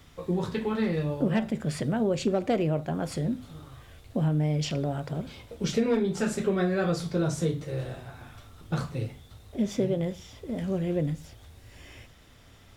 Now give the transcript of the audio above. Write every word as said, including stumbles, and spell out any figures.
Uarteko ere? Uarteko zen, ba, esibalteri hortan atzen. Uhame esaldo bat hor. Uste nuen mintzatzeko manera bazutela zeit aparte? Ez ebenez, hor ebenez.